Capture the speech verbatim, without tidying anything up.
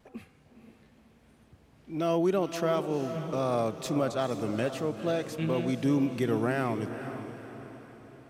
No, we don't travel uh, too much out of the Metroplex, mm-hmm. but we do get around.